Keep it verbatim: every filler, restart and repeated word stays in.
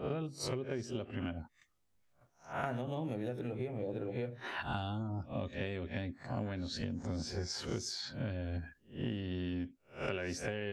Solo te viste la primera. Ah, no, no, me vi la trilogía, me vi la trilogía. Ah, ok, ok. Ah, bueno, sí, entonces, pues, eh, y te la viste